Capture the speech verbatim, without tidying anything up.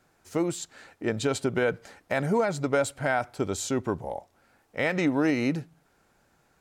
Foose in just a bit. And who has the best path to the Super Bowl? Andy Reid